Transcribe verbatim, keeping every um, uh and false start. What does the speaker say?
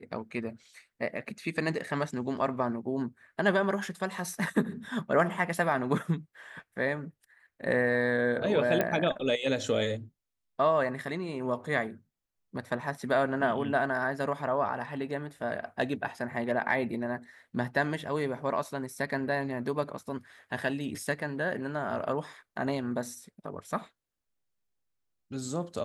أو كده، أ أكيد في فنادق خَمَس نجوم، أربع نجوم، أنا بقى ما أروحش أتفلحس وأروح لحاجة سبع نجوم فاهم؟ آآ و أيوه، خلّيك حاجة قليلة شوية. آه، يعني خلّيني واقعي، ما اتفلحسش بقى وإن أنا إمم، أقول إمم. لأ أنا عايز أروح أروّق على حالي جامد، فأجيب أحسن حاجة، لأ عادي إن أنا ما اهتمش أوي بحوار أصلًا السكن ده، يعني يا دوبك أصلًا هاخلّي السكن ده إن أنا أر أروح أنام بس يعتبر، صح؟ بالضبط